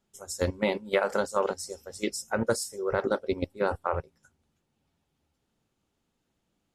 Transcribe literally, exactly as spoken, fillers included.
Recentment i altres obres i afegits han desfigurat la primitiva fàbrica.